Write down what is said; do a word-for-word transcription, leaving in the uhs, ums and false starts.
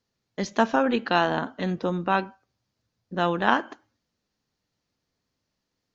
Està fabricada en tombac daurat.